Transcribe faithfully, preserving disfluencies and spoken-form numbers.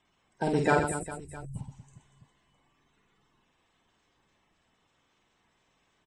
Eine ganz, ganz, ganz